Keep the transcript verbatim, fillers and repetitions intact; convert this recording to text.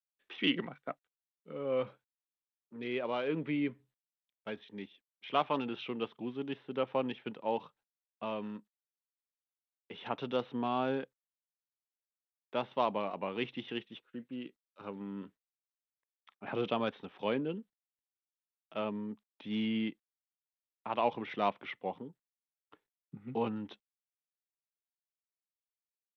Pipi gemacht habe. Äh, ne, aber irgendwie weiß ich nicht. Schlafwandeln ist schon das Gruseligste davon. Ich finde auch, ähm ich hatte das mal, das war aber aber richtig, richtig creepy. Ähm, ich hatte damals 'ne Freundin, ähm, die hat auch im Schlaf gesprochen Mhm. und